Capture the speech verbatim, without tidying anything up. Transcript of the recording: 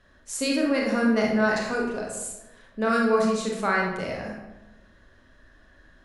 Stephen went home that night hopeless, knowing what he should find there.